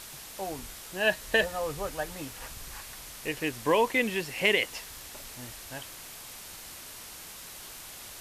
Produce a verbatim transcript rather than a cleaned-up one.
Oh, doesn't always work like me. If it's broken, just hit it.